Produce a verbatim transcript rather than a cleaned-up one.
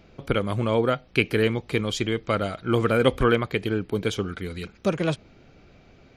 pero además una obra que creemos que no sirve para los verdaderos problemas que tiene el puente sobre el río Diel. Porque las